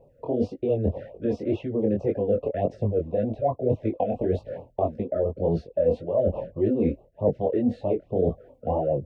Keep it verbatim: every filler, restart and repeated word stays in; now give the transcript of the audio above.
in this issue, we're going to take a look at some of them, talk with the authors of the articles as well. Really helpful, insightful uh,